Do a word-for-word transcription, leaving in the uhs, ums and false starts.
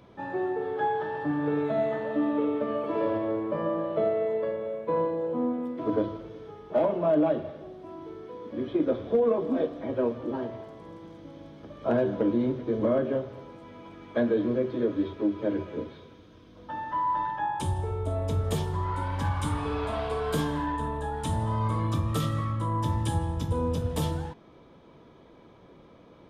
Because all my life, you see, the whole of my adult life, I have believed in merger and the unity of these two characters.